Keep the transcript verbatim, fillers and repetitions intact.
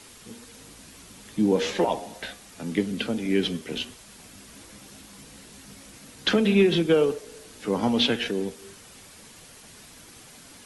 You were flogged and given twenty years in prison. twenty years ago, if you were homosexual,